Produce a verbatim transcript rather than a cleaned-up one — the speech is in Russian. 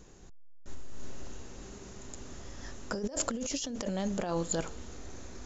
когда включишь интернет браузер